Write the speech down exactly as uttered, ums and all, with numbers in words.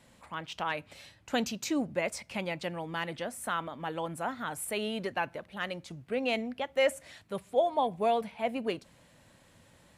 crunch time. twenty-two bit Kenya General Manager Sam Malonza has said that they're planning to bring in, get this, the former world heavyweight